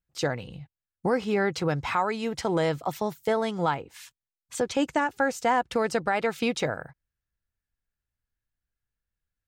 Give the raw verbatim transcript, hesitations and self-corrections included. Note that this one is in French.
Journey. We're here to empower you to live a fulfilling life. So take that first step towards a brighter future.